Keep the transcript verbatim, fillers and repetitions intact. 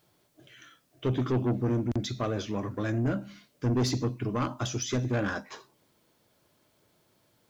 Tot i que el component principal és l'hornblenda, també s'hi pot trobar associat granat.